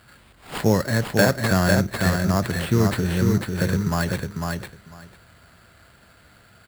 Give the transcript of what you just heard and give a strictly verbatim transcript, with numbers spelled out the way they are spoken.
For at For that at time, that time it had not occurred to him that it might, that it might